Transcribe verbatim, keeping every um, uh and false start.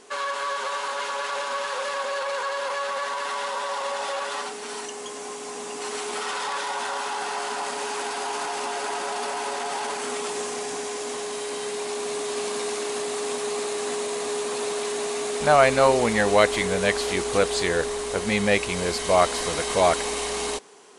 Now I know when you're watching the next few clips here of me making this box for the clock,